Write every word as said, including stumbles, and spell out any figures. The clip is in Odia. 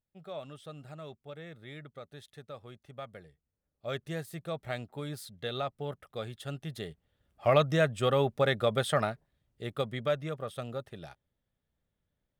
ଙ୍କ ଅନୁସନ୍ଧାନ ଉପରେ ରୀଡ୍ ପ୍ରତିଷ୍ଠିତ ହୋଇଥିବା ବେଳେ ଐତିହାସିକ ଫ୍ରାଙ୍କୋଇସ୍ ଡେଲାପୋର୍ଟ କହିଛନ୍ତି ଯେ ହଳଦିଆ ଜ୍ୱର ଉପରେ ଗବେଷଣା ଏକ ବିବାଦୀୟ ପ୍ରସଙ୍ଗ ଥିଲା ।